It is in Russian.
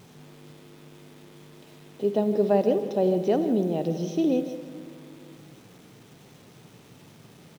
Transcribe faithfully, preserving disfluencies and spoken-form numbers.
Ты там говорил, твое дело меня развеселить.